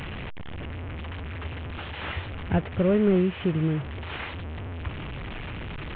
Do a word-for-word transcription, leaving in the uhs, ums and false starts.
открой мои фильмы